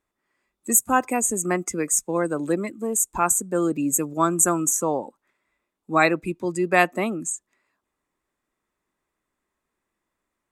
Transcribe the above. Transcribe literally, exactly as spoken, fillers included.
This podcast is meant to explore the limitless possibilities of one's own soul. Why do people do bad things?